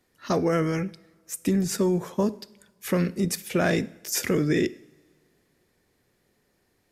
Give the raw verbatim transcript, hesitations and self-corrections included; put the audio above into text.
However, still so hot from its flight through the